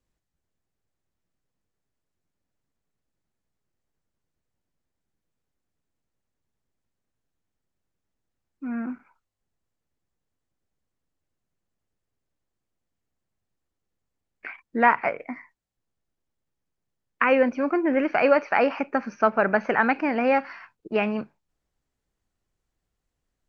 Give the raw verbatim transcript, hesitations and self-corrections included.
مم. لا. ايوه، انت ممكن تنزلي في اي وقت في اي حته في السفر، بس الاماكن اللي هي يعني